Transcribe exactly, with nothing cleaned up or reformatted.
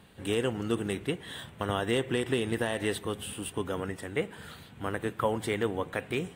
Gear ముందుకు నెట్టి మనం అదే ప్లేట్లో ఎన్ని తయారు చేసుకోవచ్చు చూసుకో, గమనించండి. మనకి కౌంట్ చేయండి, ఒకటి